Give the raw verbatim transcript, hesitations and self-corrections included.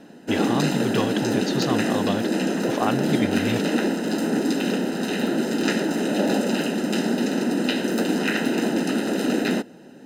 Wir haben die Bedeutung der Zusammenarbeit auf allen Ebenen her.